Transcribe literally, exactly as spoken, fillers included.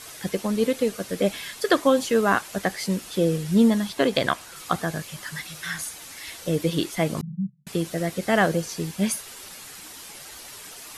立て込んでいるということで、ちょっと今週は私、にじゅうななひとりでのお届けとなります。えー、ぜひ最後まで見ていただけたら嬉しいです。